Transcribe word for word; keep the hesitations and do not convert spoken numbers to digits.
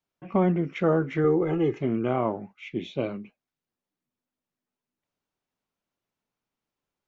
"I'm not going to charge you anything now," she said.